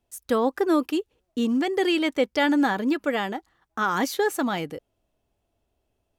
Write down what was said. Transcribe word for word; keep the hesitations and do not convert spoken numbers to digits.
Stock നോക്കി ഇൻവെൻററിയിലെ തെറ്റാണെന്ന് അറിഞ്ഞപ്പോഴാണ് ആശ്വാസമായത്.